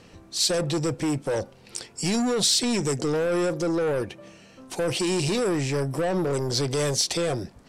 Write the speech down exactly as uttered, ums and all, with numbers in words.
said to the people, "You will see the glory of the Lord, for he hears your grumblings against him."